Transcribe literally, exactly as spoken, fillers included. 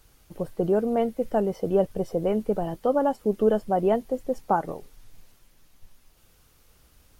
Posteriormente establecería el precedente para todas las futuras variantes de Sparrow.